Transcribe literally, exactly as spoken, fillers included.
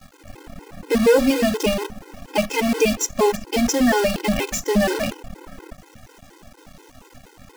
We will be looking at candidates both internally and externally.